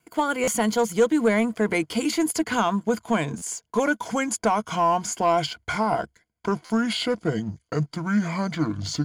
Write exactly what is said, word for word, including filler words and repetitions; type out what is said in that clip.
Quality essentials you'll be wearing for vacations to come with Quince. Go to quince dot com slash pack for free shipping and three hundred sixty